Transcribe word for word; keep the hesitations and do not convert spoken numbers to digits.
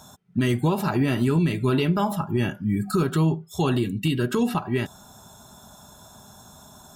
美国法院由美国联邦法院与各州或领地的州法院